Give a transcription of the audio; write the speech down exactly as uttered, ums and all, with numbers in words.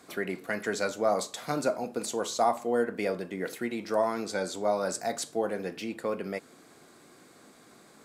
three D printers, as well as tons of open source software to be able to do your three D drawings, as well as export into G code to make